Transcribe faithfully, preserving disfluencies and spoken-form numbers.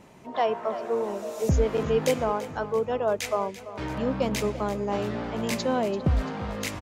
Type of room is available on agoda dot com. You can book online and enjoy it.